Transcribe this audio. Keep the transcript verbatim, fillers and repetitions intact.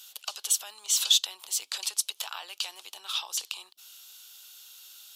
Aber das war ein Missverständnis. Ihr könnt jetzt bitte alle gerne wieder nach Hause gehen.